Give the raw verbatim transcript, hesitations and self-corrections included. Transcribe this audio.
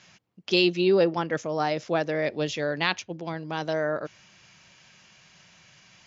gave you a wonderful life, whether it was your natural born mother or